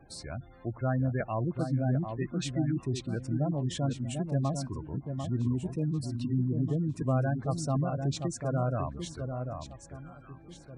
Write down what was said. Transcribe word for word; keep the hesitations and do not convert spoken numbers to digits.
Rusya, Ukrayna ve Avrupa Güvenlik ve İşbirliği Teşkilatı'ndan oluşan Üçlü Temas Grubu, yirmi yedi Temmuz iki bin yirmiden itibaren kapsamlı ateşkes kararı almıştır.